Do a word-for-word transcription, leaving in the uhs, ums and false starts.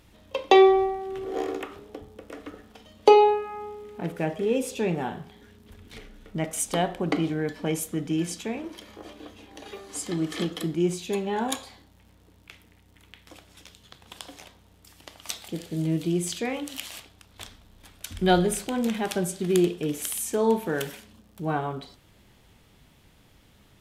I've got the A string on. Next step would be to replace the D string. So we take the D string out, get the new D string. Now this one happens to be a silver wound.